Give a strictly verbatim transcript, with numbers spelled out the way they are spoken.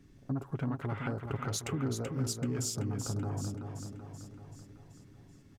Anatukuletea makala haya kutoka studio za S B S na mtandaoni.